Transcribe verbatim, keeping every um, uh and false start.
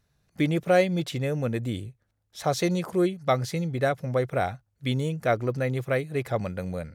बिनिफ्राय मिथिनो मोनोदि, सासेनिख्रुइ बांसिन बिदा-फंबायफ्रा बिनि गाग्लोबनायनिफ्राय रैखा मोनदोंमोन।